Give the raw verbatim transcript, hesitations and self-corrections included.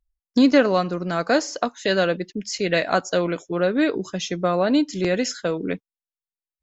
ნიდერლანდურ ნაგაზს აქვს შედარებით მცირე აწეული ყურები, უხეში ბალანი, ძლიერი სხეული.